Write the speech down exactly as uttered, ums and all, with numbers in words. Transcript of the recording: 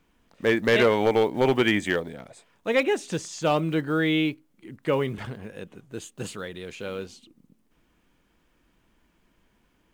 Made, made and, it a little little bit easier on the eyes. Like, I guess to some degree, going this this radio show is